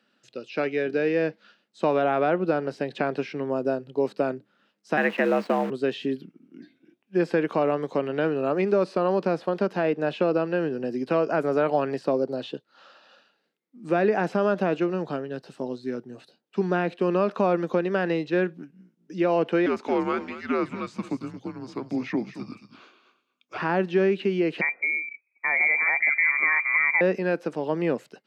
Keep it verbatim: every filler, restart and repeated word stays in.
افتاد. شاگردای صابر ابر بودن مثلا چند تاشون اومدن گفتن سر کلاس آموزشی یه سری کارا میکنه، نمیدونم این داستانا متاسفانه تا تایید نشه آدم نمیدونه دیگه، تا از نظر قانونی ثابت نشه. ولی اصلا من تعجب نمیکنم این اتفاق زیاد میفته. تو مکدونالد کار میکنی، منیجر یه آتوی از کارمند میگیره، از اون استفاده میکنه، مثلا باش رابطه داره. هر جایی که یک این اتفاقا میفته.